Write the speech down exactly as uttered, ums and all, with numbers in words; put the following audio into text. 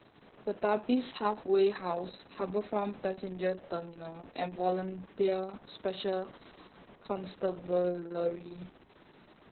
The Tabriz Halfway House, Harbourfront Passenger Terminal, and Volunteer Special Constabulary.